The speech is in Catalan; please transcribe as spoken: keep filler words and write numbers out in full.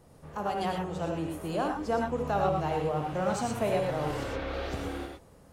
A banyar-nos al migdia ja en portàvem d'aigua, però no se'n feia prou.